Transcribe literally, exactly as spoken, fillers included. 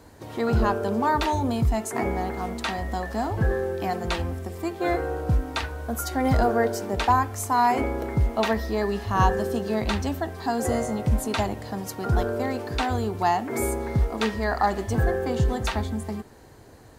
Here we have the Marvel, Mafex, and Medicom toy logo and the name of the figure. Let's turn it over to the back side. Over here we have the figure in different poses, and you can see that it comes with like very curly webs. Over here are the different facial expressions that